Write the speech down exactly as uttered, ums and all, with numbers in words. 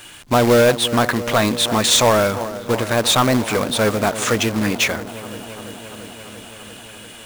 My words, my complaints, my sorrow would have had some influence over that frigid nature.